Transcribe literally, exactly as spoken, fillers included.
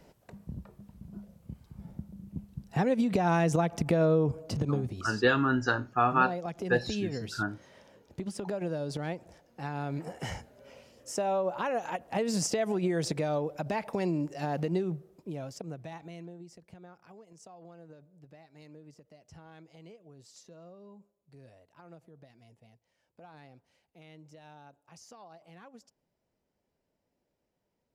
How many of you guys like to go to the movies? An der man sein Fahrrad right, like in the theaters. Kann. People still go to those, right? Um, so I, I, I was several years ago, uh, back when uh, the new, you know, some of the Batman movies had come out. I went and saw one of the, the Batman movies at that time, and it was so good. I don't know if you're a Batman fan, but I am. And uh, I saw it, and I was